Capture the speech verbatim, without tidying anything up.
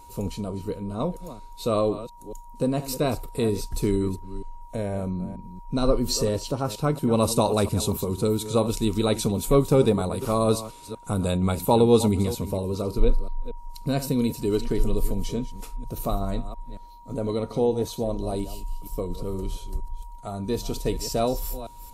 function that we've written now. So the next step is to, um, now that we've searched the hashtags, we want to start liking some photos, because obviously if we like someone's photo, they might like ours, and then might follow us, and we can get some followers out of it. The next thing we need to do is create another function, define, and then we're going to call this one like photos, and this just takes self